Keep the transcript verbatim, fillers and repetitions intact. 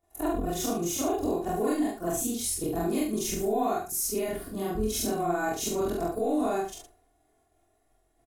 По большому счету, довольно классические. Там нет ничего сверхнеобычного, чего-то такого.